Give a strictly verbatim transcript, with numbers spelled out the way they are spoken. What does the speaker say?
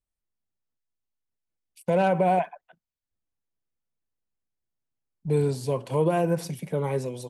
فانا بقى بالظبط، هو بقى نفس الفكره اللي انا عايزها بالظبط.